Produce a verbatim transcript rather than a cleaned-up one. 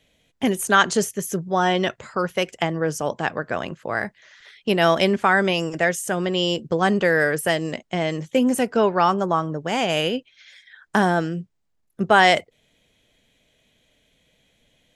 And it's not just this one perfect end result that we're going for. You know, in farming, there's so many blunders and and things that go wrong along the way. Um, but